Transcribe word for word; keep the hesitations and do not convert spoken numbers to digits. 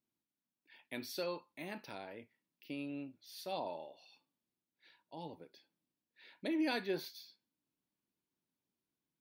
and so anti-King Saul. All of it. Maybe I just